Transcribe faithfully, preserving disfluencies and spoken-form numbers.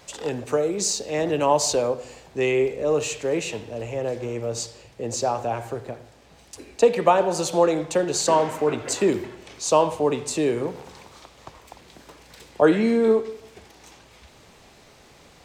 in praise and in also the illustration that Hannah gave us in South Africa. Take your Bibles this morning and turn to Psalm forty-two. Psalm forty-two. Are you